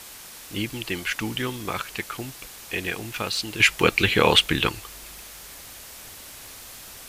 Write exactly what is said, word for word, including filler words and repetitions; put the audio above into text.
Neben dem Studium machte Kump eine umfassende sportliche Ausbildung.